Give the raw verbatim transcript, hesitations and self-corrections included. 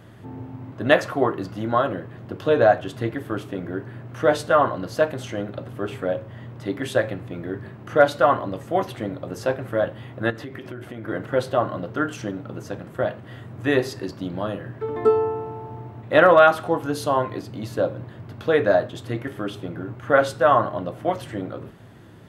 The next chord is D minor. To play that, just take your first finger, press down on the second string of the first fret, take your second finger, press down on the fourth string of the second fret, and then take your third finger and press down on the third string of the second fret. This is D minor. And our last chord for this song is E seven. To play that, just take your first finger, press down on the fourth string of the